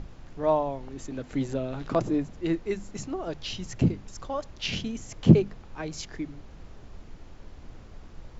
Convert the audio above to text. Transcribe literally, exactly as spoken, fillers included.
Wrong. It's in the freezer. Cause it's it, it's it's not a cheesecake. It's called cheesecake ice cream.